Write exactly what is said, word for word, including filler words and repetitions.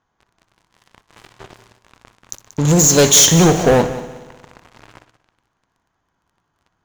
Вызвать шлюху.